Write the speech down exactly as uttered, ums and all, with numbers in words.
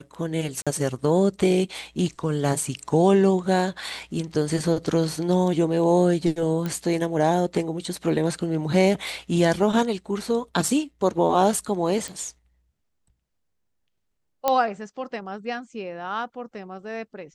con el sacerdote y con la psicóloga y entonces otros, no, yo me voy, yo estoy enamorado, tengo muchos problemas con mi mujer y arrojan el curso así, por bobadas como esas. O a veces por temas de ansiedad, por temas de depresión.